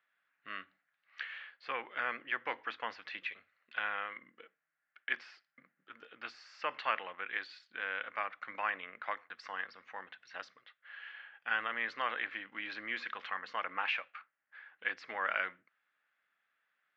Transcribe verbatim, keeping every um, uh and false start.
Mm. So um, your book, Responsive Teaching, um, it's the, the subtitle of it is uh, about combining cognitive science and formative assessment. And I mean, it's not, if you, we use a musical term, it's not a mashup. It's more a